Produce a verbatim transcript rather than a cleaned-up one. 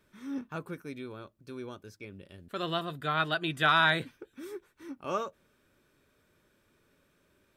How quickly do we, do we want this game to end? For the love of God, let me die. Oh.